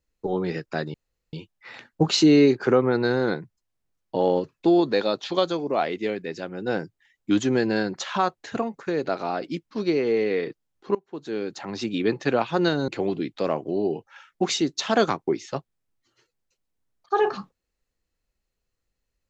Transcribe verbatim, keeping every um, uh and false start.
도움이 됐다니. 혹시 그러면은 어, 또 내가 추가적으로 아이디어를 내자면은 요즘에는 차 트렁크에다가 이쁘게 프로포즈 장식 이벤트를 하는 경우도 있더라고. 혹시 차를 갖고 있어? 차를 갖고